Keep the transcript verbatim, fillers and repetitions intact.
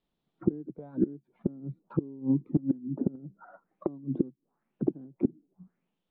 Red Guard is first to comment on the attack.